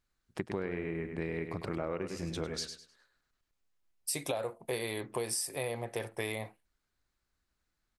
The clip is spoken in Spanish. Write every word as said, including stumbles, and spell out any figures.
tipo de, de controladores y sensores. Sí, claro, eh, pues eh, meterte